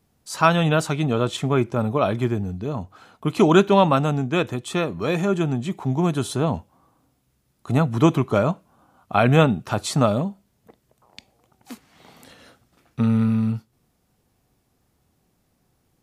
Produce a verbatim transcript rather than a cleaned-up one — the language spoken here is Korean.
사 년이나 사귄 여자친구가 있다는 걸 알게 됐는데요. 그렇게 오랫동안 만났는데 대체 왜 헤어졌는지 궁금해졌어요. 그냥 묻어둘까요? 알면 다치나요? 음,